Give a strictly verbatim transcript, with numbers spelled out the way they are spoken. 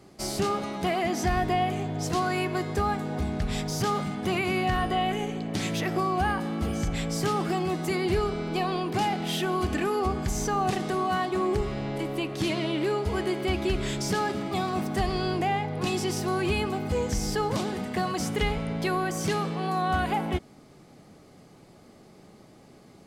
Sous tes adés svojím toním, sú ty adé, že chovались сухнути людям першу, другу сорту, а люди такі, люди такі сотнями в тандемі зі своїми висотками з третього, сьомого.